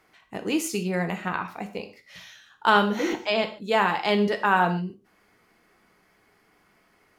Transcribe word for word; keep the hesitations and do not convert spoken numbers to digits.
at least a year and a half, I think. Um, and yeah. And, um,